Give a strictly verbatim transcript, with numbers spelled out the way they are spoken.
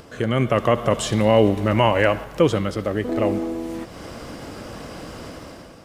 ja nõnda katab sinu aume maa ja tõuseme seda kõike laulma.